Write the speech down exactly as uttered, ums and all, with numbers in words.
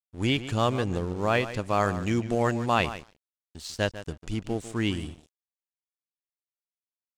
We come in the right of our newborn might to set the people free.